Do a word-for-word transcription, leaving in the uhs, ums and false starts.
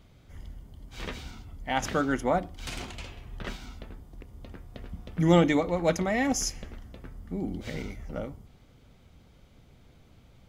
Asperger's what? You want to do what, what, what to my ass? Ooh, hey, hello.